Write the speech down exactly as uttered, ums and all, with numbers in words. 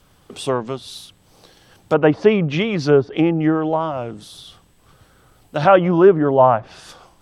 service, but they see Jesus in your lives, how you live your life,